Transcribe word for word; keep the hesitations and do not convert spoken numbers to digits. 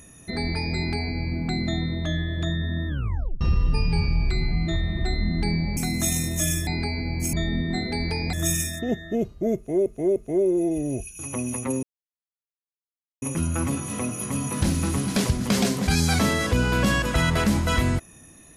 Ho, ho, ho, ho, ho.